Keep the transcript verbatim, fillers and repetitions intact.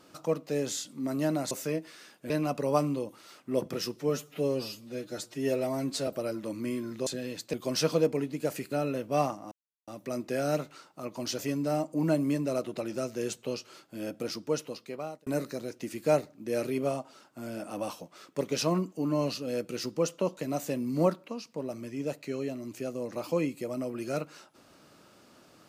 Las Cortes mañana doce estén aprobando los presupuestos de Castilla-La Mancha para el dos mil doce. El Consejo de Política Fiscal les va a a plantear al Consejo de Hacienda una enmienda a la totalidad de estos eh, presupuestos que va a tener que rectificar de arriba eh, abajo, porque son unos eh, presupuestos que nacen muertos por las medidas que hoy ha anunciado Rajoy y que van a obligar